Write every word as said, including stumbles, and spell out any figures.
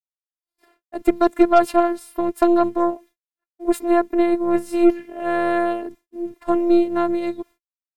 तिब्बत की बादशाह सोत्संगम को उसने अपने वजीर थोनमी नामी एक